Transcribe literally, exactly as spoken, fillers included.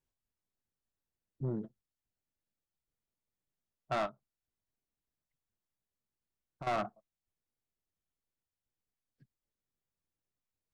हम्म। हाँ। हाँ।